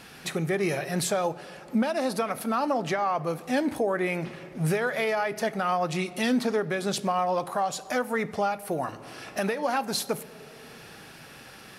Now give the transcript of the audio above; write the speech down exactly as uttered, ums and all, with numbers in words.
to NVIDIA. And so Meta has done a phenomenal job of importing their A I technology into their business model across every platform. And they will have this, the